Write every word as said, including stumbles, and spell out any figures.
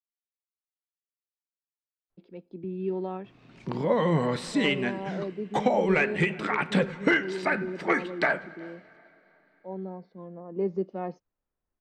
Ekmek gibi yiyorlar. Röhrsehnen, Kohlenhydrate, Hülsenfrüchte. Ondan sonra lezzet versin